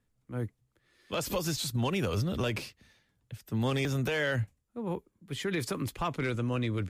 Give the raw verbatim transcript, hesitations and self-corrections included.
Like, well, I suppose it's just money, though, isn't it? Like, if the money isn't there... Oh, but surely if something's popular, the money would